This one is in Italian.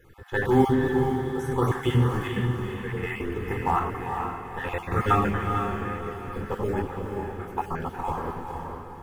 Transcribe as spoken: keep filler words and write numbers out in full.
Cioè tu, queste cose qui non devi tutte quante, eh, programmi,